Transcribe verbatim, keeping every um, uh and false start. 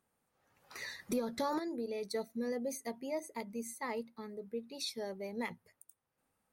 The Ottoman village of Mulebbis appears at this site on the British Survey map.